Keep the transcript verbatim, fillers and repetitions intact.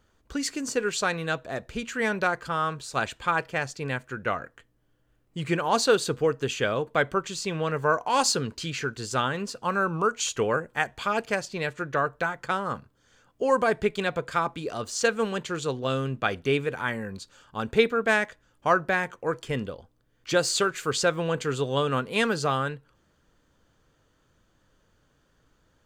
please consider signing up at patreon.com slash podcasting after dark. You can also support the show by purchasing one of our awesome t-shirt designs on our merch store at podcasting after dark dot com, or by picking up a copy of Seven Winters Alone by David Irons on paperback, hardback, or Kindle. Just search for Seven Winters Alone on Amazon